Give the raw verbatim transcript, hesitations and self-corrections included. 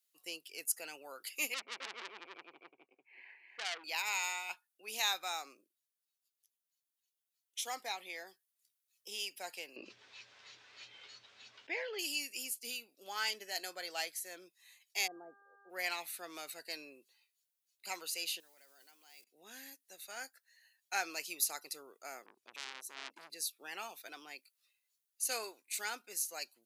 think it's gonna work. So yeah, we have um Trump out here. He fucking apparently he he's he whined that nobody likes him and like ran off from a fucking conversation or whatever. And I'm like, what the fuck? Um, like he was talking to um a journalist and he just ran off. And I'm like, so Trump is like